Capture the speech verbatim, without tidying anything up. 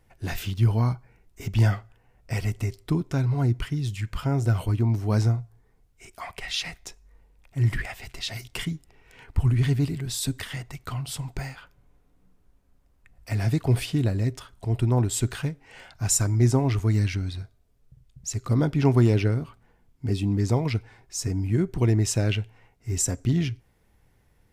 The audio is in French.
La fille du roi, eh bien, elle était totalement éprise du prince d'un royaume voisin, et en cachette, elle lui avait déjà écrit pour lui révéler le secret des camps de son père. Elle avait confié la lettre contenant le secret à sa mésange voyageuse. C'est comme un pigeon voyageur, mais une mésange, c'est mieux pour les messages, et sa pige,